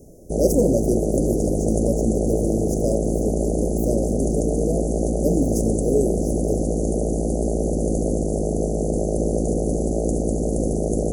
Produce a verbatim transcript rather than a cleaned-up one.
That's one of my favorite movies. I'm watching the Beverly Hills Cop with Fallon Henderson and all. That movie's hilarious.